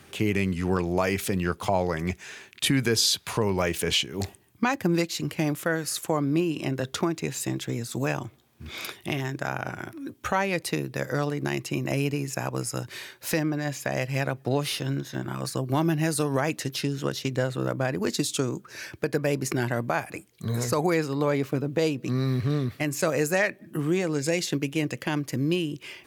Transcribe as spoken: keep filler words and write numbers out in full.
dedicating your life and your calling to this pro-life issue? My conviction came first for me in the twentieth century as well. And uh, prior to the early nineteen eighties, I was a feminist. I had had abortions, and I was a woman has a right to choose what she does with her body, which is true, but the baby's not her body. Mm-hmm. So where's the lawyer for the baby? Mm-hmm. And so as that realization began to come to me,